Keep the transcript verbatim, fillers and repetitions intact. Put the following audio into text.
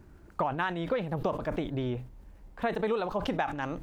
ก่อนหน้านี้ก็ยังทำตัวปกติดีใครจะไปรู้แล้วว่าเขาคิดแบบนั้น